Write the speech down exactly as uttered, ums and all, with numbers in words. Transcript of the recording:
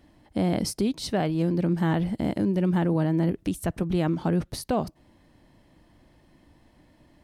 eh, styrt Sverige under de här, eh, under de här åren när vissa problem har uppstått.